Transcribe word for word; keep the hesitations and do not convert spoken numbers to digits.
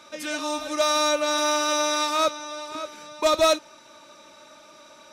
غفرانا بابا